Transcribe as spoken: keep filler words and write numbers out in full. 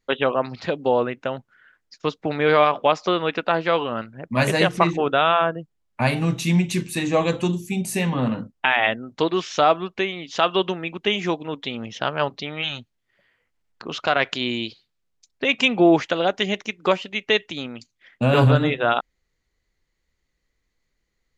pra jogar muita bola. Então, se fosse por mim, eu jogava quase toda noite eu tava jogando. É Mas porque tem aí, a você, faculdade. aí no time, tipo, você joga todo fim de semana. É, todo sábado tem. Sábado ou domingo tem jogo no time, sabe? É um time que os caras aqui. Tem quem gosta, tá ligado? Tem gente que gosta de ter time, de Aham. organizar.